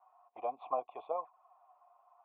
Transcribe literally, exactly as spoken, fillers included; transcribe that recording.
You don't smoke yourself?